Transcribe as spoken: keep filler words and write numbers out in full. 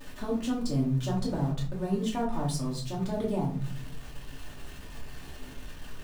Help jumped in, jumped about, arranged our parcels, jumped out again.